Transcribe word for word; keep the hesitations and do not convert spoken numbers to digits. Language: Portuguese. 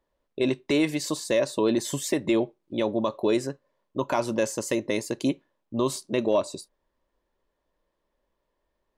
ele teve sucesso, ou ele sucedeu em alguma coisa, no caso dessa sentença aqui, nos negócios.